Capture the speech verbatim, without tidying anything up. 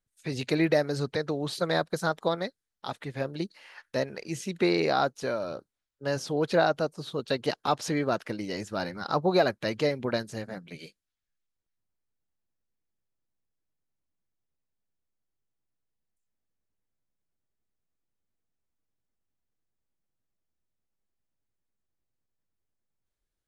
Physically damage होते हैं, तो उस समय आपके साथ कौन है? आपकी फैमिली। देन इसी पे आज अ, मैं सोच रहा था, तो सोचा कि आपसे भी बात कर ली जाए इस बारे में। आपको क्या लगता है, क्या इंपोर्टेंस है फैमिली की?